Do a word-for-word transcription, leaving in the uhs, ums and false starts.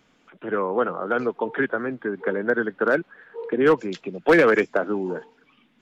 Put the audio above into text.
pero bueno, hablando concretamente del calendario electoral, creo que, que no puede haber estas dudas.